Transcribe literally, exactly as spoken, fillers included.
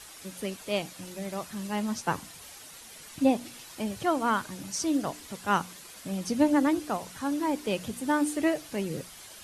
についていろいろ考えました。で、えー、今日はあの進路とか、えー、自分が何かを考えて決断するという